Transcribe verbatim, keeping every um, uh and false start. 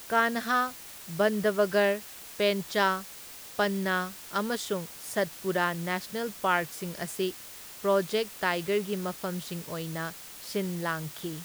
ꯀꯥꯟꯍꯥ, ꯕꯟꯙꯕꯒꯔ, ꯄꯦꯟꯆ, ꯄꯟꯅꯥ ꯑꯃꯁꯨꯡ ꯁꯠꯄꯨꯔꯥ ꯅꯦꯁꯅꯦꯜ ꯄꯥꯔꯛꯁꯤꯡ ꯑꯁꯤ ꯄ꯭ꯔꯣꯖꯦꯛꯠ ꯇꯥꯏꯒꯔꯒꯤ ꯃꯐꯝꯁꯤꯡ ꯑꯣꯏꯅ ꯁꯤꯟ ꯂꯥꯡꯈꯤ꯫